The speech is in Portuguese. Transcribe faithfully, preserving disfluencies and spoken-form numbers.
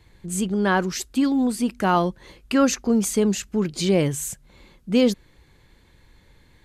designar o estilo musical que hoje conhecemos por jazz, desde